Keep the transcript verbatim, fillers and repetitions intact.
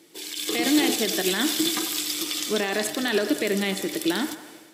பெருங்காயம் சேர்த்துடலாம். ஒரு அரை ஸ்பூன் அளவுக்கு பெருங்காயம் சேர்த்துக்கலாம்.